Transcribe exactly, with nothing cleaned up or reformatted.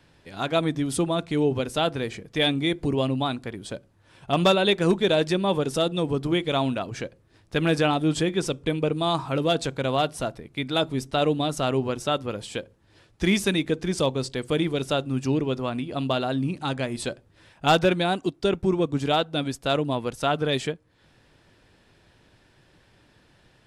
આગામી દિવસોમાં કેવો વરસાદ રહેશે તે અંગે પૂર્વાનુમાન કર્યું છે. અંબાલાલે કહ્યું કે રાજ્યમાં વરસાદનો વધુ એક રાઉન્ડ આવશે. તેમણે જણાવ્યું છે કે સપ્ટેમ્બરમાં હળવા ચક્રવાત સાથે કેટલાક વિસ્તારોમાં સારો વરસાદ વરસશે. ત્રીસ અને એકત્રીસ ઓગસ્ટે ફરી વરસાદનું જોર વધવાની અંબાલાલની આગાહી છે. આ દરમિયાન ઉત્તર પૂર્વ ગુજરાતના વિસ્તારોમાં વરસાદ રહેશે.